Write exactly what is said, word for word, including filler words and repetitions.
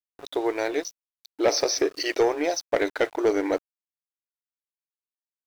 ortogonales las hace idóneas para el cálculo de